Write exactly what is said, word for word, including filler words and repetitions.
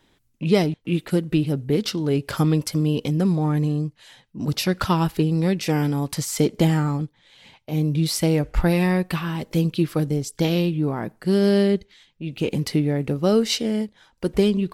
Yeah, you could be habitually coming to me in the morning with your coffee and your journal to sit down and you say a prayer. God, thank you for this day. You are good. You get into your devotion, but then you